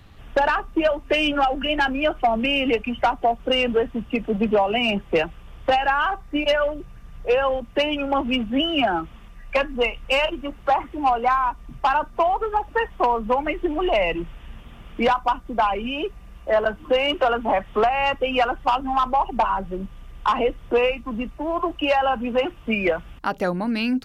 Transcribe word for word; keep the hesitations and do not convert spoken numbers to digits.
Será que eu tenho alguém na minha família que está sofrendo esse tipo de violência? Será que eu, eu tenho uma vizinha? Quer dizer, ele desperta um olhar para todas as pessoas, homens e mulheres. E a partir daí, elas sentam, elas refletem e elas fazem uma abordagem a respeito de tudo que ela vivencia. Até o momento,